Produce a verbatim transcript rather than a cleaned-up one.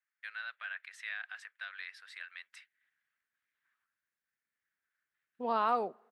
nada para que sea aceptable socialmente. Wow.